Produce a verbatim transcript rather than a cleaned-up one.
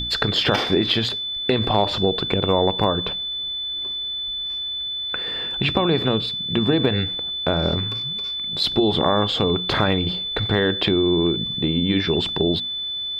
it's constructed, it's just impossible to get it all apart. As you probably have noticed, the ribbon um, spools are also tiny compared to the usual spools.